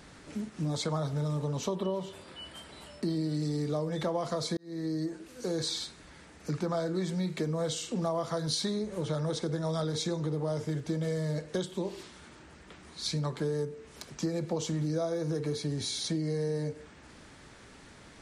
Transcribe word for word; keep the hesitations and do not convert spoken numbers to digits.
unas semanas entrenando con nosotros, y la única baja sí es el tema de Luismi, que no es una baja en sí, o sea, no es que tenga una lesión que te pueda decir tiene esto, sino que tiene posibilidades de que si sigue